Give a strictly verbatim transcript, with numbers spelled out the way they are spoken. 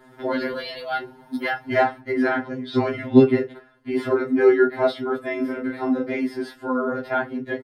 More than really anyone. Yeah, yeah, exactly. So when you look at these sort of know your customer things that have become the basis for attacking Bitcoin,